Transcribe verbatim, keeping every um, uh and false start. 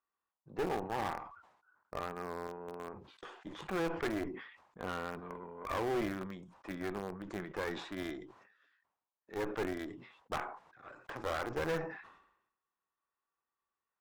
でもまあ、あのー、一度やっぱり、あのー、青い海っていうのを見てみたいし、やっぱり、まあ、ただあれだね、